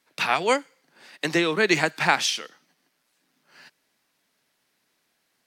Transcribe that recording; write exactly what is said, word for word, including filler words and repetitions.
power and they already had pasture.